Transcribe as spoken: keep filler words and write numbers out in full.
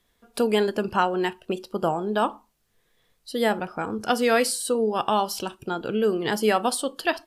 Tog en liten powernap mitt på dagen idag. Så jävla skönt. Alltså jag är så avslappnad och lugn. Alltså jag var så trött.